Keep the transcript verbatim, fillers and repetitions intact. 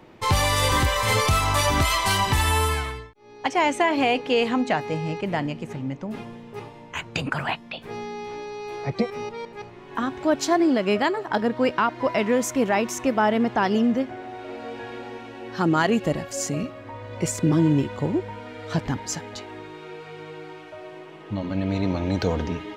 अच्छा, ऐसा है कि हम चाहते हैं कि दानिया की फिल्म में तुम एक्टिंग करो। एक्टिंग एक्टिंग आपको अच्छा नहीं लगेगा ना अगर कोई आपको एडल्ट्स के राइट्स के बारे में तालीम दे? हमारी तरफ से इस मंगनी को खत्म समझे। मामा ने मेरी मंगनी तोड़ दी।